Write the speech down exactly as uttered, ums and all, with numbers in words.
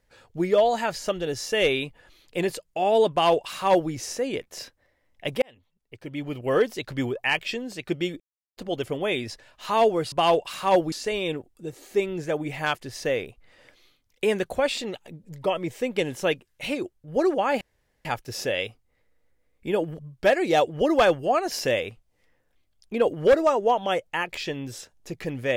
We all have something to say, and it's all about how we say it. Again, it could be with words, it could be with actions, it could be multiple different ways. How we're about how we're saying the things that we have to say. And the question got me thinking, it's like, hey, what do I have to say? You know, better yet, what do I want to say? You know, what do I want my actions to convey?